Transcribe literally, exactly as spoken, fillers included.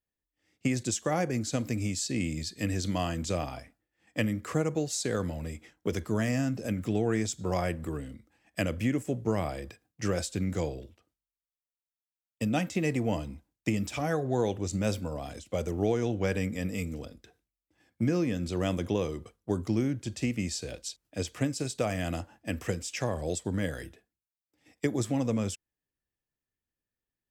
He is describing something he sees in his mind's eye, an incredible ceremony with a grand and glorious bridegroom and a beautiful bride dressed in gold. In nineteen eighty-one, the entire world was mesmerized by the royal wedding in England. Millions around the globe were glued to T V sets as Princess Diana and Prince Charles were married. It was one of the most